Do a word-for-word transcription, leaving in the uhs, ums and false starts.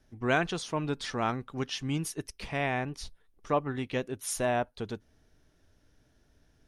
branches from the trunk, which means it can't probably get its sap to the